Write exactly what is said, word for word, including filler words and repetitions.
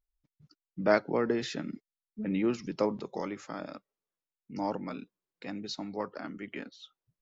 Backwardation, when used without the qualifier "normal", can be somewhat ambiguous.